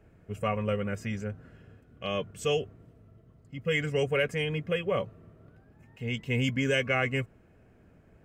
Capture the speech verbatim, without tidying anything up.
He was five and eleven that season. Uh, so he played his role for that team, and he played well. Can he, can he be that guy again